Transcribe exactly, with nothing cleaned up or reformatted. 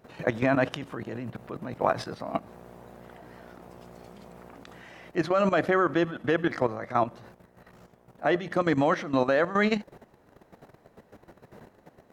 Again, I keep forgetting to put my glasses on. It's one of my favorite bib- biblical accounts. I become emotional every